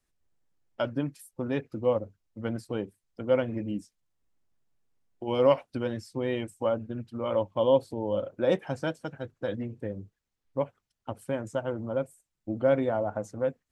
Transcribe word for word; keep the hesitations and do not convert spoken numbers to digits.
قدمت في كلية تجارة في بني سويف، تجارة إنجليزي. ورحت بني سويف وقدمت الورقة وخلاص، ولقيت حاسبات فتحت التقديم تاني. رحت حرفيا ساحب الملف وجري على حاسبات